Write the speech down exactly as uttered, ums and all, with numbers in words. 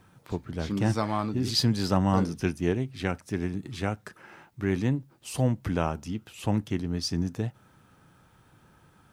popülerken şimdi zamanı değil. Şimdi zamanıdır evet. diyerek Jacques, Jacques Brel'in son plağı deyip son kelimesini de